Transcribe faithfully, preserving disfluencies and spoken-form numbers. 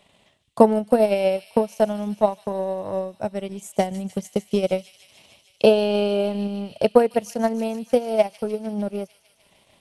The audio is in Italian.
Comunque costano non poco avere gli stand in queste fiere. Ehm, e poi personalmente, ecco, io non non ries